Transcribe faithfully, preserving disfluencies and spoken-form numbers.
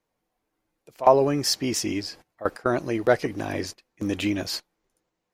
The following species are currently recognized in the genus.